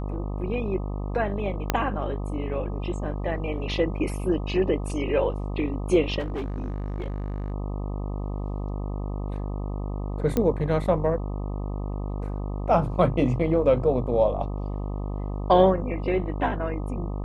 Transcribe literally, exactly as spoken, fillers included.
不不愿意锻炼你大脑的肌肉，你只想锻炼你身体四肢的肌肉，就是健身的意义。可是我平常上班大脑已经用的够多了。哦，你觉得你的大脑已经